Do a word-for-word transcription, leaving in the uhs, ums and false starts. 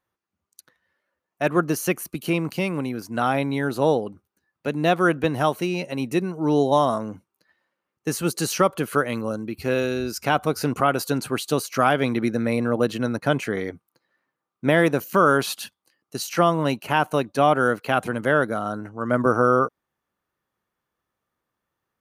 Edward the Sixth became king when he was nine years old, but never had been healthy, and he didn't rule long. This was disruptive for England because Catholics and Protestants were still striving to be the main religion in the country. Mary the First, the strongly Catholic daughter of Catherine of Aragon, remember her